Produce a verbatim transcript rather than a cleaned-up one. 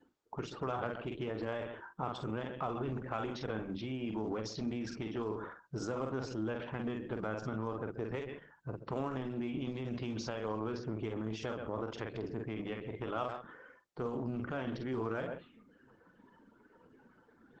कुछ थोड़ा हटके किया जाए। आप सुन रहे हैं अल्विन कालीचरण जी, वो वेस्ट इंडीज के जो जबरदस्त लेफ्ट हैंडेड बैट्समैन हुआ करते थे, thorn in the Indian team side always, क्योंकि हमेशा बहुत अच्छा खेलते थे इंडिया के खिलाफ। तो उनका इंटरव्यू हो रहा है।